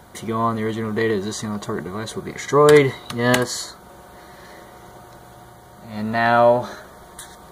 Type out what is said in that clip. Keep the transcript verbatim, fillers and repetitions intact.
If you go on the original data existing on the target device will be destroyed. Yes. And now